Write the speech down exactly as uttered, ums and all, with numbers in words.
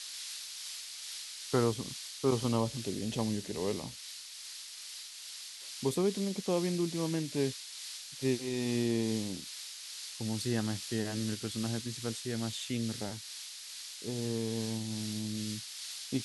Pero, su- pero suena bastante bien, chamo, yo quiero verla. Vos sabés también que estaba viendo últimamente de... ¿Cómo se llama este anime? El personaje principal se llama Shinra. Eh, y